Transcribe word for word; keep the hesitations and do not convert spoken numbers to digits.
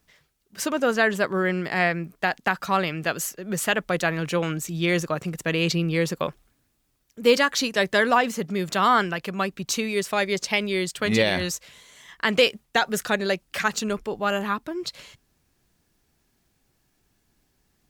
some of those letters that were in um, that, that column that was, was set up by Daniel Jones years ago, I think it's about eighteen years ago, they'd actually, like, their lives had moved on. Like, it might be two years, five years, ten years, twenty yeah. years. And they that was kind of like catching up with what had happened.